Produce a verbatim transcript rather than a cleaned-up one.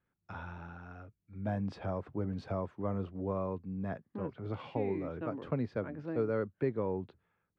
uh, Men's Health, Women's Health, Runner's World, Net Doctor. There was a whole load, about twenty-seven. Magazine. So they're a big old